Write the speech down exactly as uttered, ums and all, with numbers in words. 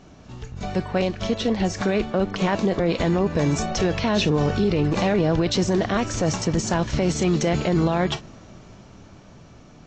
The quaint kitchen has great oak cabinetry and opens to a casual eating area which is an access to the south-facing deck and large